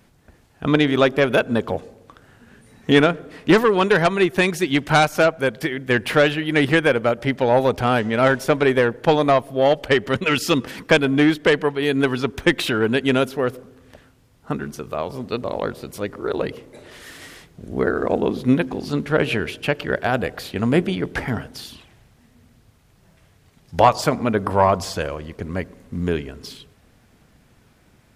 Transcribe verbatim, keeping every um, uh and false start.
How many of you like to have that nickel? You know, you ever wonder how many things that you pass up that they're treasure? You know, you hear that about people all the time. You know, I heard somebody there pulling off wallpaper, and there was some kind of newspaper, and there was a picture, and it, you know, it's worth hundreds of thousands of dollars. It's like, really? Where are all those nickels and treasures? Check your attics. You know, maybe your parents bought something at a garage sale. You can make millions.